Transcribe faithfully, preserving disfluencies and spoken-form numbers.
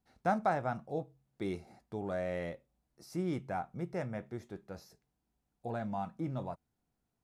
Tämän päivän oppi tulee siitä, miten me pystyttäisiin olemaan innovatiivisia.